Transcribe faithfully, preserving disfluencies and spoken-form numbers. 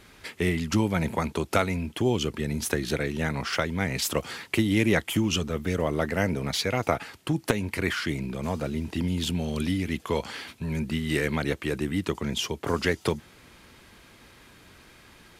È il giovane quanto talentuoso pianista israeliano Shai Maestro, che ieri ha chiuso davvero alla grande una serata tutta in crescendo, no? Dall'intimismo lirico di Maria Pia De Vito con il suo progetto